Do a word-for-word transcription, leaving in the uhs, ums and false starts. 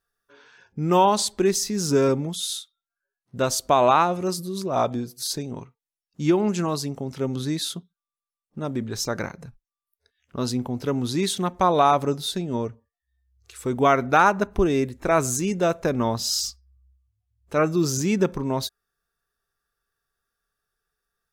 Nós precisamos das palavras dos lábios do Senhor. E onde nós encontramos isso? Na Bíblia Sagrada. Nós encontramos isso na palavra do Senhor, que foi guardada por Ele, trazida até nós, traduzida para o nosso